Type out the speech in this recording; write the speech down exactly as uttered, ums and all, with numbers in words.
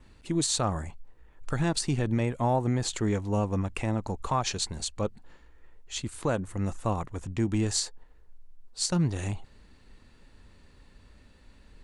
He was sorry. Perhaps he had made all the mystery of love a mechanical cautiousness, but she fled from the thought with a dubious, "Someday."